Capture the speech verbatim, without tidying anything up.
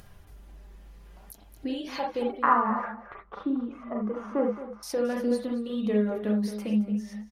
We have been asked keys and desist, so let us do neither of those things.